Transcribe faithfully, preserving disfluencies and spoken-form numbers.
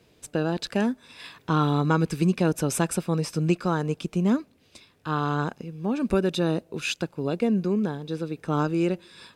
speváčka a máme tu vynikajúceho saxofonistu Nikolaja Nikitina. A môžem povedať, že už takú legendu na jazzový klavír